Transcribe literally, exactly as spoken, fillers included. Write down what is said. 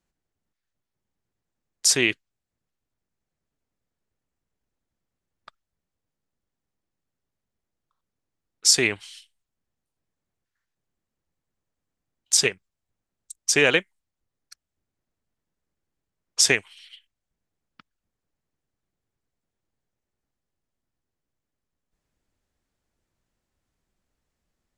Sí, sí, sí, sí, dale. Sí,